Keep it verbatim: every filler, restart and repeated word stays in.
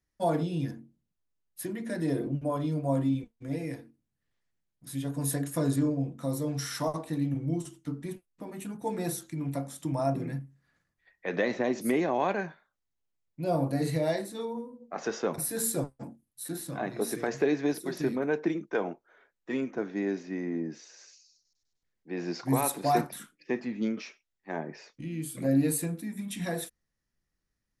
Uma horinha, sem brincadeira, uma horinha, uma horinha e meia, você já consegue fazer um, causar um choque ali no músculo, principalmente no começo, que não está acostumado, né? É dez reais meia hora Não, dez reais eu, a a sessão. sessão, Ah, sessão, então você esse faz aí, três vezes por sorteio. semana, trintão. Trinta vezes, vezes Vezes quatro, cento, quatro. cento e vinte reais. Isso, daria cento e vinte reais